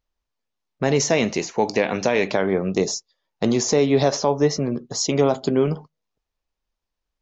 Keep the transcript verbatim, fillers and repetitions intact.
Many scientists work their entire career on this, and you say you have solved this in a single afternoon?